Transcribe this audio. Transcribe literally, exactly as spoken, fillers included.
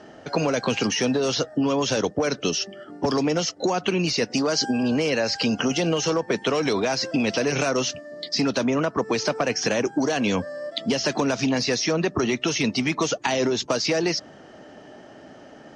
como la construcción de dos nuevos aeropuertos, por lo menos cuatro iniciativas mineras que incluyen no solo petróleo, gas y metales raros, sino también una propuesta para extraer uranio, y hasta con la financiación de proyectos científicos aeroespaciales